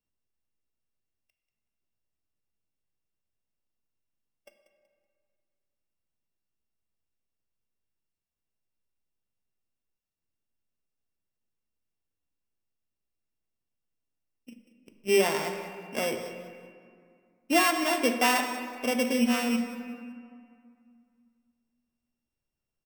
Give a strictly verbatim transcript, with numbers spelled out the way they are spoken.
Yeah, right. Yeah, I've noticed that. But at the same time,